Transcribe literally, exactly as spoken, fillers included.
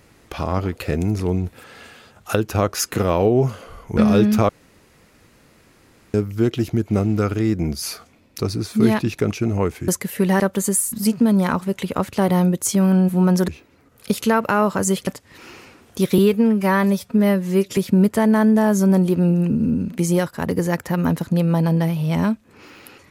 Paare kennen, so ein Alltagsgrau oder mhm. Alltag wirklich miteinander Redens. Das ist, fürchte ich, ja. ganz schön häufig. Das Gefühl hat, das ist, sieht man ja auch wirklich oft leider in Beziehungen, wo man so, ich glaube auch, also ich glaube, die reden gar nicht mehr wirklich miteinander, sondern leben, wie Sie auch gerade gesagt haben, einfach nebeneinander her.